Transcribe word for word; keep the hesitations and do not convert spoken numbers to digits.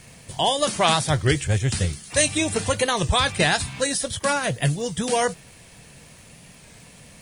all across our great Treasure State. Thank you for clicking on the podcast. Please subscribe, and we'll do our